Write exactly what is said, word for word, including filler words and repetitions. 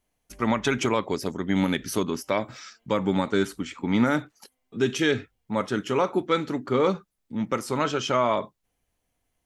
Despre Marcel Ciolacu o să vorbim în episodul ăsta, Barbu Mateescu și cu mine. De ce Marcel Ciolacu? Pentru că un personaj așa